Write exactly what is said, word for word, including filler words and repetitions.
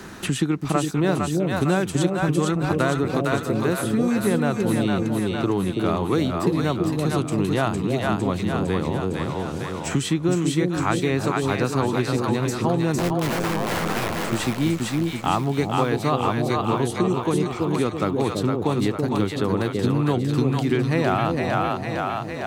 주식을 팔았으면 그날 주식 판조를 받아야 될 것 같은데 수요일에나 돈이, 돈이 들어오니까 왜 이틀이나 묵혀서 주느냐 이게 궁금하신 건데요. 주식은 이게 가게에서 과자 사오듯이 그냥 사오면 주식이 아무개 거에서 아무개 거로 소유권이 바뀌었다고 증권 예탁결제원에 등록 등기를 해야